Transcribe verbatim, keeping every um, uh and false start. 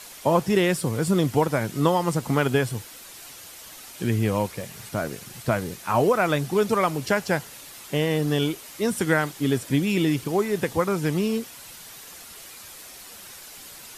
Oh, tire eso, eso no importa, no vamos a comer de eso. Y dije, ok, está bien, está bien. Ahora la encuentro a la muchacha en el Instagram y le escribí y le dije, oye, ¿te acuerdas de mí?